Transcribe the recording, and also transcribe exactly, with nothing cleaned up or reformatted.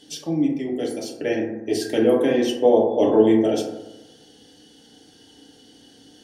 L'ús cognitiu que es desprèn és que allò que és bo o roí per